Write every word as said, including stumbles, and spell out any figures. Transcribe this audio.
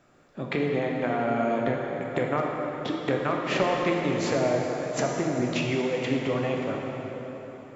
Okay, then uh, the the not the not sure thing is uh, something which you actually don't have. Uh.